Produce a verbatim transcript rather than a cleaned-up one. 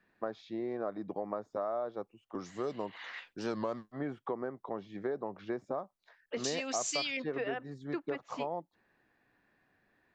machine, à l'hydromassage, à tout ce que je veux. Donc, je m'amuse quand même quand j'y vais, donc j'ai ça. J'ai Mais à aussi une, partir pe- de un tout petit. dix-huit heures trente,